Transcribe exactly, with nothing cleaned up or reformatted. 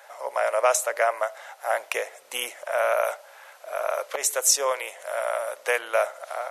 ormai una vasta gamma anche di uh, uh, prestazioni uh, del uh,